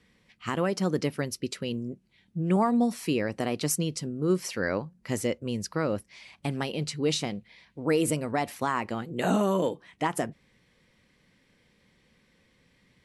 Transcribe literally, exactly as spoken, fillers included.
How do I tell the difference between normal fear that I just need to move through because it means growth, and my intuition raising a red flag going, no, that's a